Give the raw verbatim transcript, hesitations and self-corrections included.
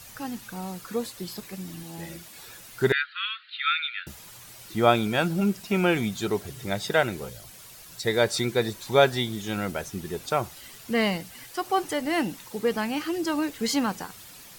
하니까 그럴 수도 있었겠네요. 네. 그래서 기왕이면 기왕이면 홈팀을 위주로 베팅하시라는 거예요. 제가 지금까지 두 가지 기준을 말씀드렸죠? 네. 첫 번째는 고배당의 함정을 조심하자.